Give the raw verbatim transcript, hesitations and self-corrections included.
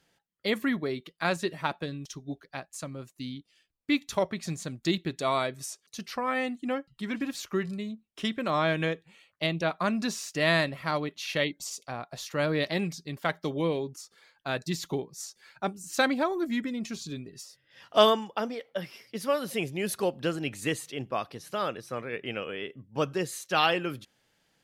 every week as it happens to look at some of the big topics and some deeper dives to try and, you know, give it a bit of scrutiny, keep an eye on it, and uh, understand how it shapes uh, Australia and, in fact, the world's uh, discourse. Um, Sammy, how long have you been interested in this? Um, I mean, it's one of those things. News Corp doesn't exist in Pakistan. It's not, a, you know, a, but this style of